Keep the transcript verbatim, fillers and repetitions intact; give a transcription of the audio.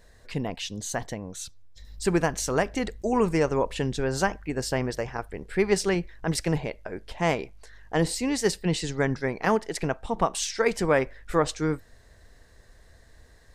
connection settings. So with that selected, all of the other options are exactly the same as they have been previously. I'm just going to hit OK. And as soon as this finishes rendering out, it's going to pop up straight away for us to